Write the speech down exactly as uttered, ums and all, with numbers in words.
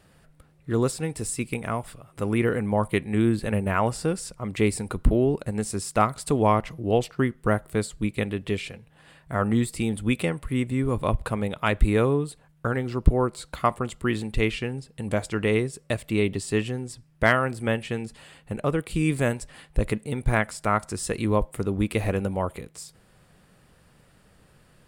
You're listening to Seeking Alpha, the leader in market news and analysis. I'm Jason Kapoor, and this is Stocks to Watch Wall Street Breakfast Weekend Edition, our news team's weekend preview of upcoming I P Os, earnings reports, conference presentations, investor days, F D A decisions, Barron's mentions, and other key events that could impact stocks to set you up for the week ahead in the markets.